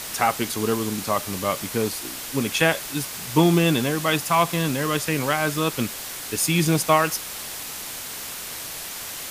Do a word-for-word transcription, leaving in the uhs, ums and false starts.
topics or whatever we're gonna be talking about, because when the chat is booming and everybody's talking and everybody's saying rise up and the season starts,